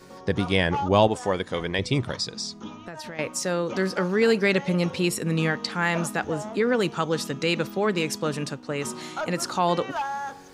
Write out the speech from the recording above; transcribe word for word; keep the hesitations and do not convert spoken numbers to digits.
that began well before the COVID nineteen crisis. That's right. So there's a really great opinion piece in the New York Times that was eerily published the day before the explosion took place, and it's called